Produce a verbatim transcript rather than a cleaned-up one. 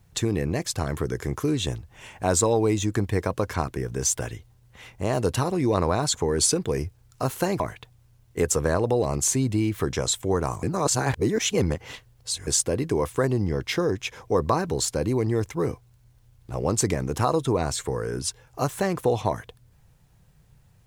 Tune in next time for the conclusion. As always, you can pick up a copy of this study. And the title you want to ask for is simply A Thank Card. It's available on C D for just four dollars. Study to a friend in your church or Bible study when you're through. Now, once again, the title to ask for is A Thankful Heart.